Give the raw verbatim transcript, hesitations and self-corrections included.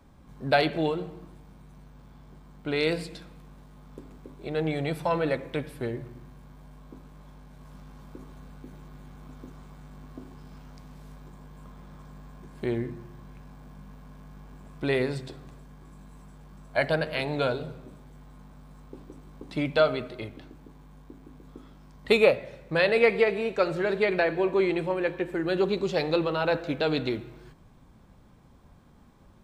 dipole placed in an uniform electric field field placed at an angle theta with it. ठीक है, मैंने क्या किया कि कंसीडर किया एक डाइपोल को यूनिफॉर्म इलेक्ट्रिक फील्ड में जो कि कुछ एंगल बना रहा है थीटा विथ इट।